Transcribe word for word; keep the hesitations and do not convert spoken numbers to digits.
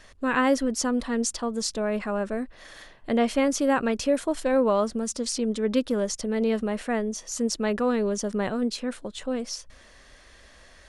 My eyes would sometimes tell the story, however, and I fancy that my tearful farewells must have seemed ridiculous to many of my friends, since my going was of my own cheerful choice.